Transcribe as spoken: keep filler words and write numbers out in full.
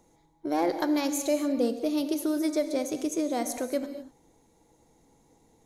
well well, अब next day हम देखते हैं कि सूजी जब जैसे किसी रेस्टोरेंट के